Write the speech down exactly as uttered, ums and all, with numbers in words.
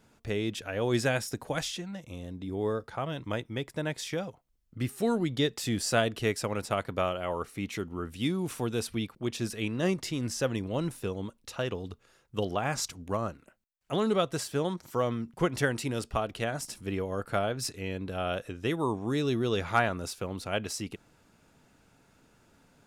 page. I always ask the question, and your comment might make the next show. Before we get to Sidekicks, I want to talk about our featured review for this week, which is a nineteen seventy-one film titled The Last Run. I learned about this film from Quentin Tarantino's podcast, Video Archives, and uh, they were really, really high on this film, so I had to seek it.